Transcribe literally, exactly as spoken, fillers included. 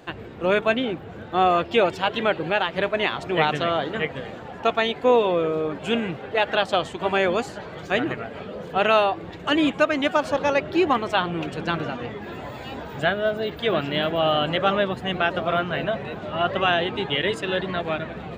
रहे पनि के हो छातीमा ढुङ्गा राखेर पनि हाँस्नु भएको छ हैन तपाईको जुन यात्रा छ सुखमय होस् हैन र अनि तपाई नेपाल सरकारलाई के भन्न चाहनुहुन्छ जाँदा जाँदै जाँदा चाहिँ के भन्ने अब नेपालमै बस्ने वातावरण हैन अथवा यति धेरै सेलरी नभएर